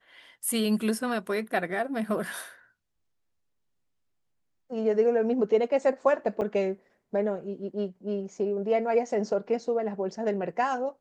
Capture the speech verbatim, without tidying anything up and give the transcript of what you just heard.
Si incluso me puede cargar, mejor. Y yo digo lo mismo, tiene que ser fuerte porque, bueno, y, y, y, y si un día no hay ascensor, ¿quién sube las bolsas del mercado?